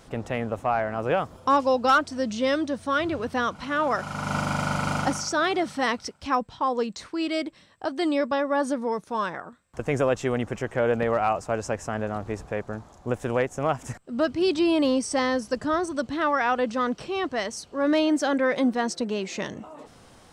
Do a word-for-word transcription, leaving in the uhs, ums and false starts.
contain the fire, and I was like, oh. Ogle got to the gym to find it without power. A side effect, Cal Poly tweeted, of the nearby reservoir fire. The things that let you when you put your code in, they were out, so I just like signed it on a piece of paper, lifted weights and left. But P G and E says the cause of the power outage on campus remains under investigation.